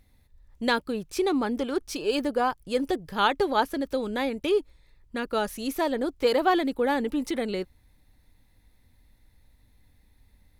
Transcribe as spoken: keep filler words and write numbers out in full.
నాకు ఇచ్చిన మందులు చేదుగా, ఎంత ఘాటు వాసనతో ఉన్నాయంటే నాకు ఆ సీసాలను తెరవాలని కూడా అనిపించడం లేదు.